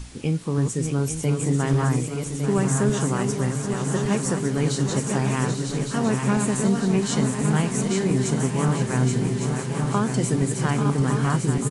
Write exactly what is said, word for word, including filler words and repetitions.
The influences most things in my life, who I socialize with, the types of relationships I have, how I process information, and my experience of the world around me. Autism is tied into my hobbies.